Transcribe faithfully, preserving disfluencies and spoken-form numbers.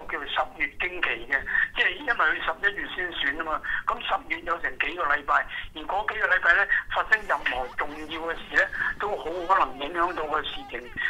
叫做十月經期嘅，即係因為佢十一月先選啊嘛，咁十月有成幾個禮拜，而嗰幾個禮拜咧發生任何重要嘅事咧，都好可能影響到個事情